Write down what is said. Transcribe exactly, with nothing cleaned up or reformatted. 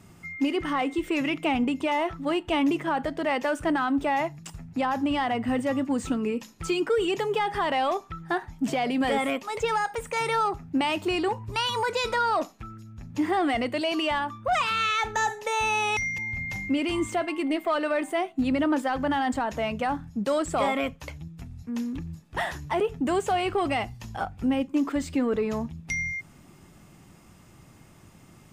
मेरे भाई की फेवरेट कैंडी क्या है? वो एक कैंडी खाता तो रहता है, उसका नाम क्या है? याद नहीं आ रहा है, घर जाके पूछ लूंगी। चिंकू ये तुम क्या खा रहे हो? हाँ जेली मल्स। मुझे वापस करो। मैं एक ले लूं? नहीं मुझे दो। हाँ मैंने तो ले लिया। मेरे इंस्टा पे कितने फॉलोअर्स हैं? ये मेरा मजाक बनाना चाहते हैं क्या? दो सौ। करेक्ट। अरे दो सौ एक हो गए। मैं इतनी खुश क्यों हो रही हूँ?